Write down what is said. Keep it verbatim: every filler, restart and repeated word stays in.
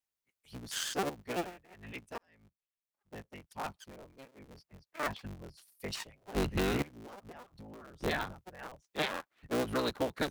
he was so good, and anytime that they talked to him, it was his passion was fishing. Mm-hmm. He loved outdoors yeah. and nothing else. Yeah, it was really cool because